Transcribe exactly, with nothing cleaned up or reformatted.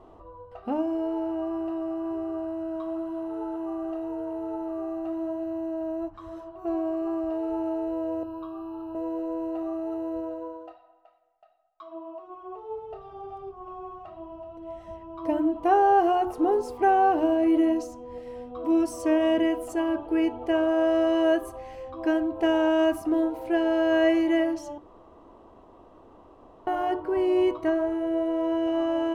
Cantați mons fraides, vos eretz aquitats, cantați mons fraides, aquitats.